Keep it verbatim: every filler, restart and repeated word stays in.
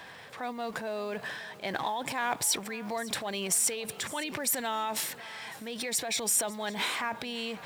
Promo code in all caps, Reborn twenty. Save twenty percent off. Make your special someone happy.